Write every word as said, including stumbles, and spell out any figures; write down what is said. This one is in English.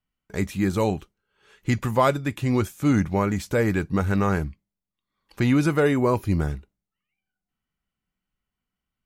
eighty years old. He had provided the king with food while he stayed at Mahanaim, for he was a very wealthy man.